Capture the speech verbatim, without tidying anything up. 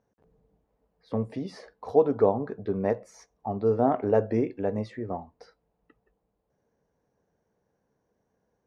Son fils, Chrodegang de Metz, en devint l'abbé l'année suivante.